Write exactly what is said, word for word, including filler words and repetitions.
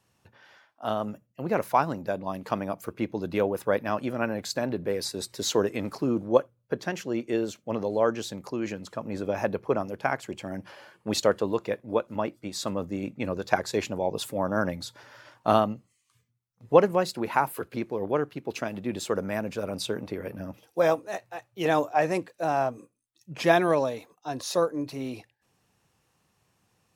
Um, and we got a filing deadline coming up for people to deal with right now, even on an extended basis, to sort of include what potentially is one of the largest inclusions companies have had to put on their tax return. We start to look at what might be some of the, you know, the taxation of all this foreign earnings. Um, what advice do we have for people, or what are people trying to do to sort of manage that uncertainty right now? Well, you know, I think um, generally uncertainty